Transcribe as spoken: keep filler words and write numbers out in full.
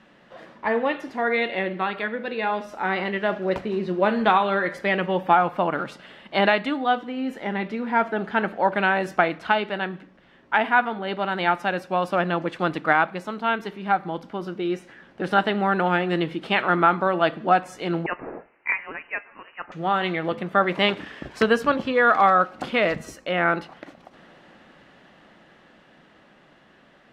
I went to Target, and like everybody else, I ended up with these one dollar expandable file folders. And I do love these, and I do have them kind of organized by type, and I'm, I have them labeled on the outside as well, so I know which one to grab. Because sometimes if you have multiples of these, there's nothing more annoying than if you can't remember like what's in one and you're looking for everything. So this one here are kits, and